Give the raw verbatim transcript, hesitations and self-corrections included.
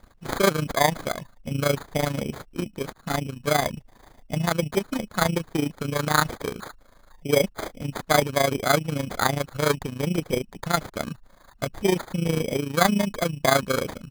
The servants also, in most families, eat this kind of bread, and have a different kind of food from their masters, which, in spite of all the arguments I have heard to vindicate the custom, appears to me a remnant of barbarism.